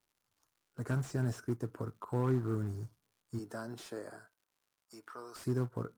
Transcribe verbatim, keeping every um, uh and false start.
La canción escrita por Cory Rooney y Dan Shea y producido por